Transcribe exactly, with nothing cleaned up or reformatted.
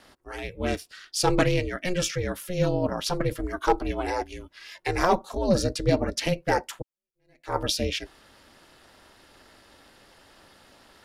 right, with somebody in your industry or field or somebody from your company, what have you. And how cool is it to be able to take that twenty minute conversation